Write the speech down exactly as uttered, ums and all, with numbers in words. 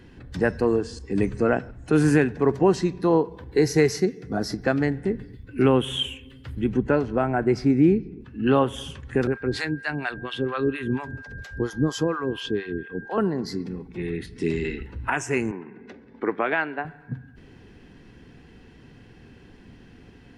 ya todo es electoral. Entonces el propósito es ese, básicamente. Los diputados van a decidir, los que representan al conservadurismo pues no solo se oponen, sino que este, hacen propaganda.